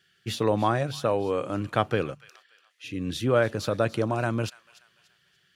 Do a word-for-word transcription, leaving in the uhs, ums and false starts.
Istolomayer sau în capelă. Și în ziua aia când s-a dat chemarea, am mers